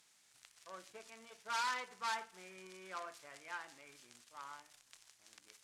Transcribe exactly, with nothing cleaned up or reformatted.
Oh, chicken, you tried to bite me, oh, I tell you I made him fly. And get